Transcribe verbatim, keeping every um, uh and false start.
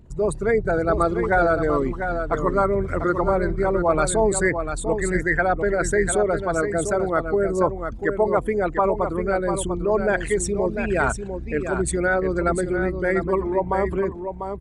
dos treinta de la madrugada de hoy. Acordaron retomar el diálogo a las once, lo que les dejará apenas seis horas para alcanzar un acuerdo que ponga fin al paro patronal en su nonagésimo día. El comisionado de la Major League Baseball, Rob Manfred,